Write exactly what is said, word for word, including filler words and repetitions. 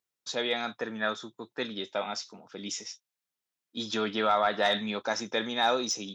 se habían terminado su cóctel y estaban así como felices. Y yo llevaba ya el mío casi terminado y seguí